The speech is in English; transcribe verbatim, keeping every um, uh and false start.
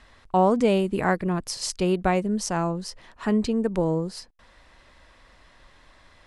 All day the Argonauts stayed by themselves, hunting the bulls.